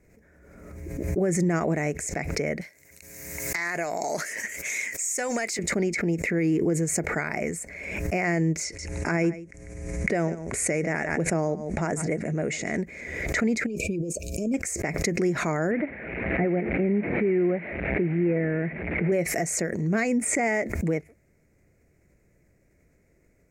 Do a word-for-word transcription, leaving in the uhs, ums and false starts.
was not what I expected at all. So much of twenty twenty-three was a surprise, and I don't say that with all positive emotion. twenty twenty-three was unexpectedly hard. I went into the year with a certain mindset, with